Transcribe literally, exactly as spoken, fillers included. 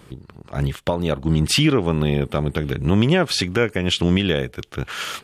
они вполне аргументированные там, и так далее. Но меня всегда, конечно, умиляет это